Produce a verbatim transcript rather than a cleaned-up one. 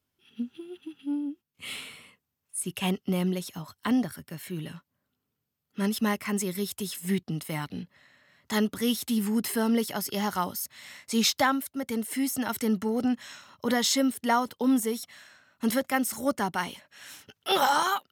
Sie kennt nämlich auch andere Gefühle. Manchmal kann sie richtig wütend werden. Dann bricht die Wut förmlich aus ihr heraus. Sie stampft mit den Füßen auf den Boden oder schimpft laut um sich und wird ganz rot dabei.